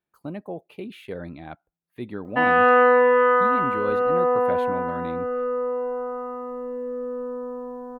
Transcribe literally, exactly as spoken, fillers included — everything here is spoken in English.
clinical case-sharing app, Figure One. He enjoys interprofessional learning